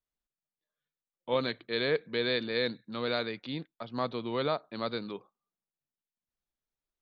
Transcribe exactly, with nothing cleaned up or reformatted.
Honek ere bere lehen nobelarekin asmatu duela ematen du.